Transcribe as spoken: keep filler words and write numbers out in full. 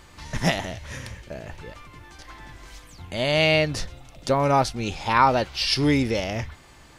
uh, yeah. And don't ask me how that tree there